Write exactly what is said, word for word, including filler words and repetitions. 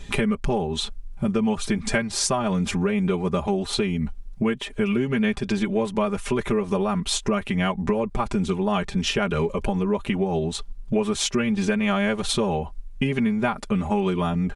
Came a pause, and the most intense silence reigned over the whole scene, which, illuminated as it was by the flicker of the lamps striking out broad patterns of light and shadow upon the rocky walls, was as strange as any I ever saw, even in that unholy land.